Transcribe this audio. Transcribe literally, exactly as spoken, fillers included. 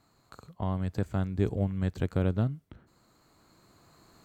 Ahmet Efendi on metrekareden